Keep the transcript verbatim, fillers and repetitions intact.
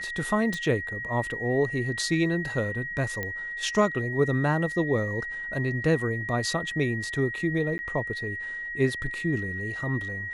expect to find Jacob, after all he had seen and heard at Bethel, struggling with a man of the world and endeavouring by such means to accumulate property, is peculiarly humbling.